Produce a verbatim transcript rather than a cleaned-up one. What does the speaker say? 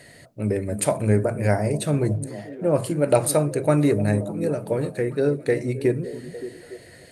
để mà chọn người bạn gái cho mình. Nhưng mà khi mà đọc xong cái quan điểm này cũng như là có những cái cái, cái ý kiến